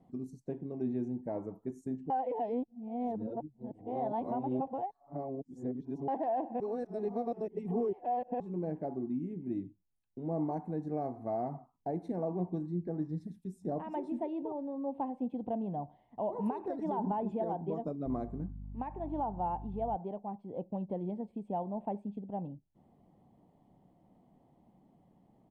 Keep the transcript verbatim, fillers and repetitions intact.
todas essas tecnologias em casa, porque se sente Ai, ai, é, é, lá em casa chegou. um serviço desse. Eu ainda levava no Mercado Livre uma máquina de lavar. Aí tinha lá alguma coisa de inteligência artificial. Ah, mas isso aí não, não, não faz sentido pra mim, não. Ó, máquina de lavar e geladeira. Na máquina? Máquina de lavar e geladeira com, arti... com inteligência artificial não faz sentido pra mim.